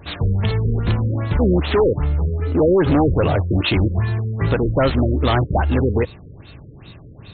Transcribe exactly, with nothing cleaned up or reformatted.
Oh, sure. You always know what I can chew, but it does make life that little bit